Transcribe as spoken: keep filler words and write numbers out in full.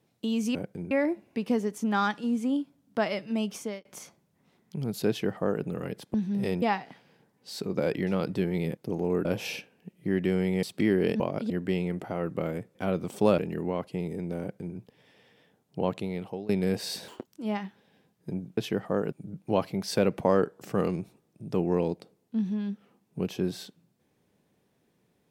easier uh, because it's not easy, but it makes it... It sets your heart in the right spot. Mm-hmm. And yeah. So that you're not doing it the Lord flesh, you're doing it spirit. Mm-hmm. You're being empowered by out of the flesh, and you're walking in that and walking in holiness. Yeah. And that's your heart walking set apart from the world, mm-hmm. which is